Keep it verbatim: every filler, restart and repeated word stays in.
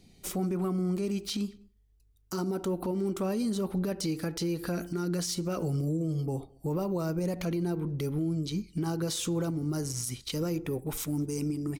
Fumbibwa mu ngeri ki? Amatooke omuntu ayinza okugateekateeka n'agasiba omuwumbo oba bw'abeera talina budde bungi n'agasuula mu mazzi kye bayita okufumba eminwe.